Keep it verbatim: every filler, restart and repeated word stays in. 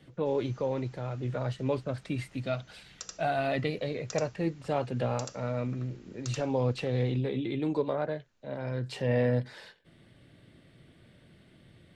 molto iconica, vivace, molto artistica, eh, ed è, è- è caratterizzata da, ehm, diciamo, c'è il, il- il lungomare, eh, c'è